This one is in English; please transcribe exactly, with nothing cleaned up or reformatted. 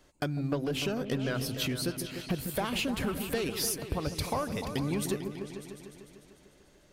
A militia in Massachusetts had fashioned her face upon a target and used it...